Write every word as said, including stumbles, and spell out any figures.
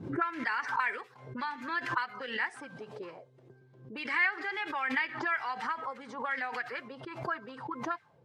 বিক্ৰম দাস আৰু মহম্মদ আব্দুল্লাহ সিদ্দিকীয়ে। বিধায়কজনে বৰ্ণাঢ্যৰ অভাৱ অভিযোগৰ লগতে বিশেষকৈ বিশুদ্ধ